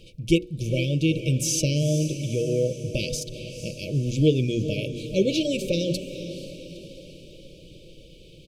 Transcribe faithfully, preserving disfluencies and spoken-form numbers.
Get grounded and sound your best. I, I was really moved by it. I originally found